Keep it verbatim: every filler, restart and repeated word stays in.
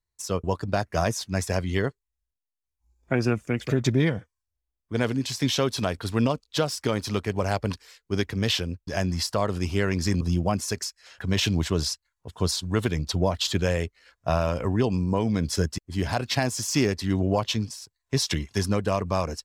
So welcome back, guys. Nice to have you here. Hi, Zev. Thanks. Great to be here. We're going to have an interesting show tonight because we're not just going to look at what happened with the commission and the start of the hearings in the one six commission, which was, of course, riveting to watch today. Uh, a real moment that if you had a chance to see it, you were watching history. There's no doubt about it.